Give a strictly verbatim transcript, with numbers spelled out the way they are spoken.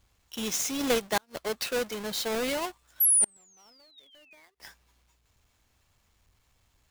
¿Y si le dan otro dinosaurio? ¿Uno malo de verdad?